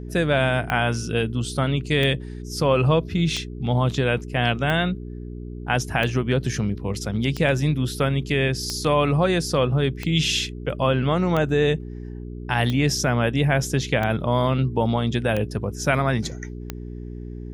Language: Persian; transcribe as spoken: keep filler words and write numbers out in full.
و از دوستانی که سالها پیش مهاجرت کردن از تجربیاتشون میپرسم. یکی از این دوستانی که سالهای سالهای پیش به آلمان اومده علی صمدی هستش که الان با ما اینجا در ارتباطه. سلام علی جان.